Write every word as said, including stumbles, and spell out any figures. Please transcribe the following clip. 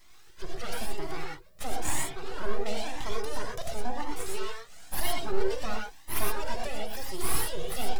我们每个人都有不同的方式，所以我们的才会对于自己世界